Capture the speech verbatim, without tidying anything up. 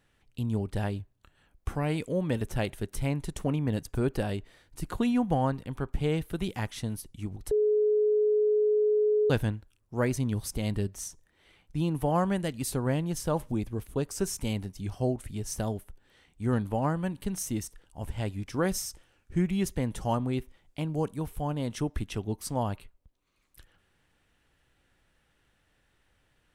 in your day. Pray or meditate for ten to twenty minutes per day to clear your mind and prepare for the actions you will take. eleven. Raising your standards. The environment that you surround yourself with reflects the standards you hold for yourself. Your environment consists of how you dress, who do you spend time with, and what your financial picture looks like.